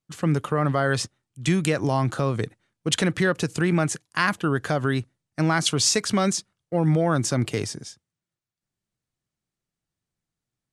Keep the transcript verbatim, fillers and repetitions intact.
from the coronavirus do get long COVID, which can appear up to three months after recovery and last for six months or more in some cases.